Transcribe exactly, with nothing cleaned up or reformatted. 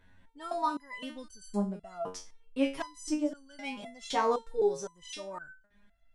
No longer able to swim about, it comes to get a living in the shallow pools of the shore.